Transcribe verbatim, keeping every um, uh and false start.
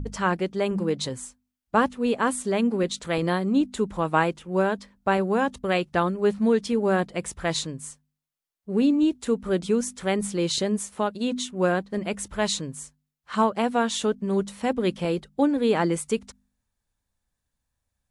target languages. But we as language trainer need to provide word-by-word breakdown with multi-word expressions. We need to produce translations for each word and expressions. However, should not fabricate unrealistic